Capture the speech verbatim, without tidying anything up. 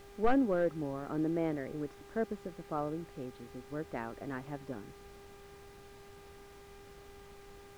One word more on the manner in which the purpose of the following pages is worked out, and I have done.